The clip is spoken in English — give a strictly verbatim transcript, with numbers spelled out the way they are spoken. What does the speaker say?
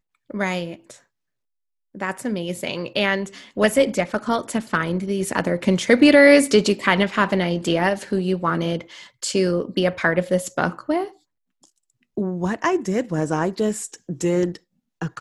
Right. That's amazing. And was it difficult to find these other contributors? Did you kind of have an idea of who you wanted to be a part of this book with? What I did was I just did a